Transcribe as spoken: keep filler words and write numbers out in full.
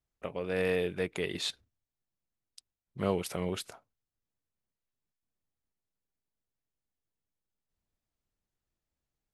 Algo de, de case. Me gusta, me gusta.